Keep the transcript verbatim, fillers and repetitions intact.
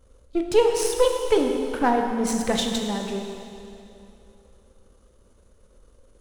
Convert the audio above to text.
"You dear sweet thing!" cried Missus Gushington Andrew.